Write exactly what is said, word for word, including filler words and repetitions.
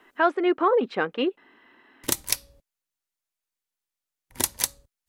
How's the new pony, Chunky?